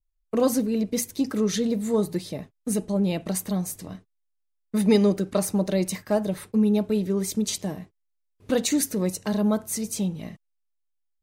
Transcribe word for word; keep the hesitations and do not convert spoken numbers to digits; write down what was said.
Розовые лепестки кружили в воздухе, заполняя пространство. В минуты просмотра этих кадров у меня появилась мечта — прочувствовать аромат цветения.